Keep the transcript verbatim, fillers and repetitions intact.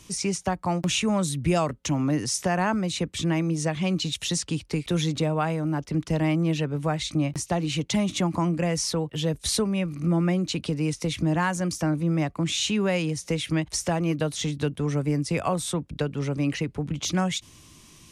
jest taką siłą zbiorczą. My staramy się przynajmniej zachęcić wszystkich tych, którzy działają na tym terenie, żeby właśnie stali się częścią kongresu, że w sumie w momencie, kiedy jesteśmy razem, stanowimy jakąś siłę, jesteśmy w stanie dotrzeć do dużo więcej osób, do dużo większej publiczności.